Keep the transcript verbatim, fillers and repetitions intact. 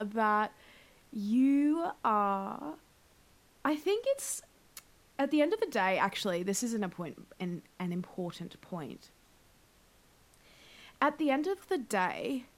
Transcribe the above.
that you are, I think it's, at the end of the day, actually, this is an, point, an, an important point. At the end of the day,